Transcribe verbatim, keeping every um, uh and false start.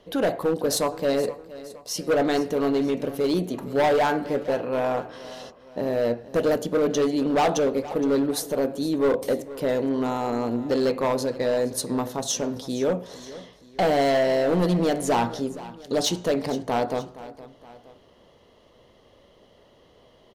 Tour comunque so che è sicuramente uno dei miei preferiti, vuoi anche per, eh, per la tipologia di linguaggio che è quello illustrativo e che è una delle cose che insomma faccio anch'io. È uno di Miyazaki, La città incantata.